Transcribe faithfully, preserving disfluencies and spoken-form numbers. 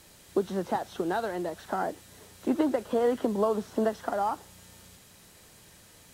which is attached to another index card. Do you think that Kaylee can blow this index card off?